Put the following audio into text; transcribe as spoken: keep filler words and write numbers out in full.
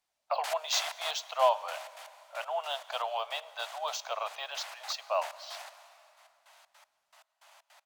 El municipi es troba en un encreuament de dues carreteres principals.